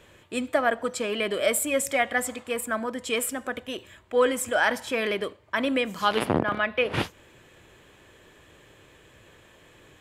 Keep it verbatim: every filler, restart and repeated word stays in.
ఇంతవరకు చేయలేదు. SC ST atrocity case నమోదు చేసినప్పటికీ పోలీసులు అరెస్ట్ చేయలేదు అని మేము భావిస్తున్నామంటే